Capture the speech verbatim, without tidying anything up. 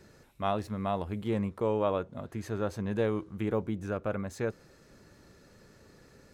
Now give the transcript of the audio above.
Mali sme málo hygienikov, ale tí sa zase nedajú vyrobiť za pár mesiacov.